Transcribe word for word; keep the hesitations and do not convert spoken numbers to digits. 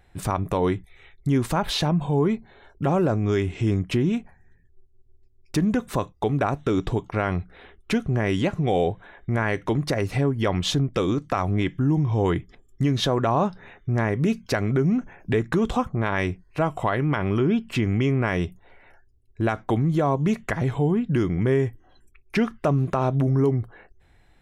phạm tội, như pháp sám hối, đó là người hiền trí. Chính Đức Phật cũng đã tự thuật rằng, trước ngày giác ngộ, Ngài cũng chạy theo dòng sinh tử tạo nghiệp luân hồi, nhưng sau đó, Ngài biết chặn đứng để cứu thoát Ngài ra khỏi mạng lưới triền miên này, là cũng do biết cải hối đường mê. Trước tâm ta buông lung,